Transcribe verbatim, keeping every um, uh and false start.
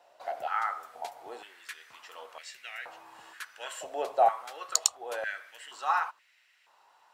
d'água, alguma coisa, aqui tirar a opacidade. Posso botar uma outra, é, posso usar